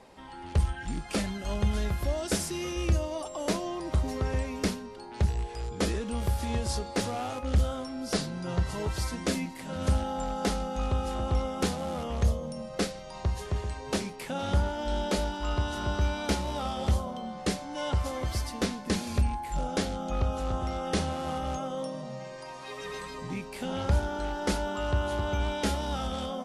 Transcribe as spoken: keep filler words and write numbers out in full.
You can only foresee your own quaint little fears of problems and the hopes to become. Become